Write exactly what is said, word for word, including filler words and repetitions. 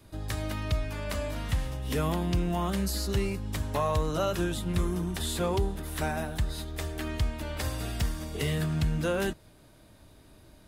Young ones sleep while others move so fast. In the